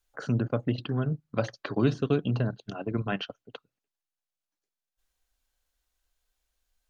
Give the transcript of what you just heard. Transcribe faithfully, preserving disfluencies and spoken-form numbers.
wachsende Verpflichtungen, was die größere internationale Gemeinschaft betrifft.